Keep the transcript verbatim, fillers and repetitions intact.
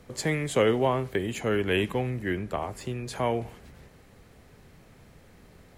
清水灣翡翠里公園打韆鞦